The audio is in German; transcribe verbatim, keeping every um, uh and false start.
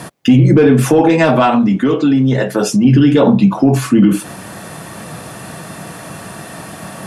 Gegenüber dem Vorgänger waren die Gürtellinie etwas niedriger und die Kotflügel